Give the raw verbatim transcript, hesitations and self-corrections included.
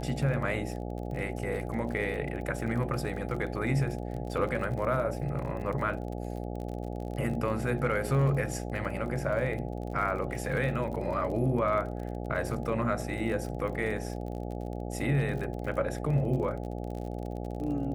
chicha de maíz, eh, que es como que casi el mismo procedimiento que tú dices, solo que no es morada, sino normal. Entonces, pero eso es, me imagino que sabe a lo que se ve, ¿no? Como a uva, a esos tonos así, a esos toques, sí, de, de, me parece como uva.